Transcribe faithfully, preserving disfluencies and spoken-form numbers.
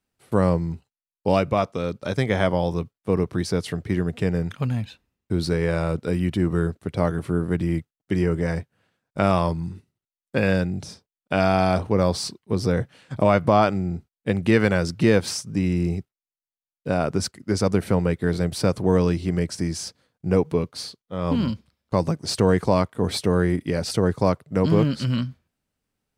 from, well, I bought the, I think I have all the photo presets from Peter McKinnon. Oh, nice. Who's a uh, a YouTuber, photographer, video video guy. Um, and uh, what else was there? Oh, I bought and, and given as gifts the uh, this this other filmmaker, his name's Seth Worley. He makes these notebooks um, hmm. called like the Story Clock or Story, yeah, Story Clock notebooks. Mm-hmm.